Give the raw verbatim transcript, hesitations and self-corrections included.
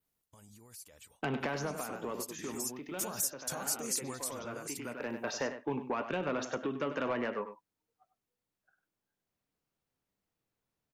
En cas de part o adopció múltiple, necessitarà el que disposa l'article trenta-set punt quatre de l'Estatut del Treballador.